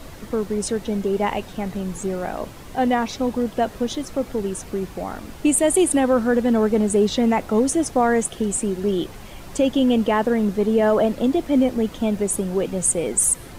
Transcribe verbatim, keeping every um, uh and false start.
for research and data at Campaign Zero, a national group that pushes for police reform. He says he's never heard of an organization that goes as far as Casey Leap, taking and gathering video and independently canvassing witnesses.